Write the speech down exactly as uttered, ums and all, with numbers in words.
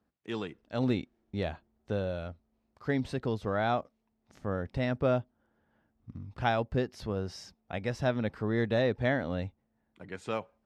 Elite. Elite, yeah. The creamsicles were out for Tampa. Kyle Pitts was, I guess, having a career day, apparently. I guess so.